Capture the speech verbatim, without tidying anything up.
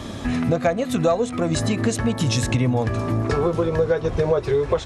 Наконец удалось провести косметический ремонт. Вы были многодетной матерью, вы пошли